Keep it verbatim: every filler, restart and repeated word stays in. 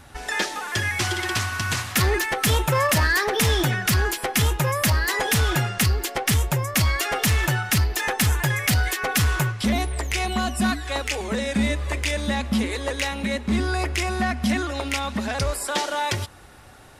खेल लेंगे दिल के लिए खिलौना भरोसा रख।